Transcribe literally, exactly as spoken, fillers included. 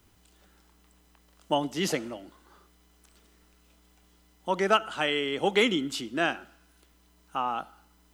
望子成龍，我記得係好幾年前呢，啊